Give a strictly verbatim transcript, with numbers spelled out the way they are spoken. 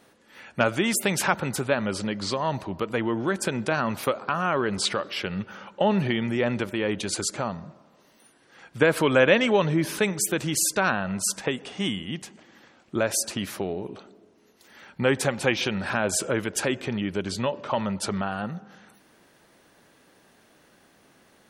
Now, these things happened to them as an example, but they were written down for our instruction, on whom the end of the ages has come. Therefore, let anyone who thinks that he stands take heed, lest he fall. No temptation has overtaken you that is not common to man.